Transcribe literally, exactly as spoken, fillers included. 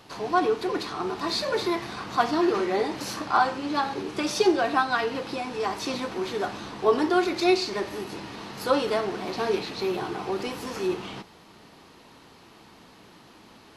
头发留这么长呢？他是不是好像有人啊？就像在性格上啊有些偏激啊？其实不是的，我们都是真实的自己，所以在舞台上也是这样的。我对自己。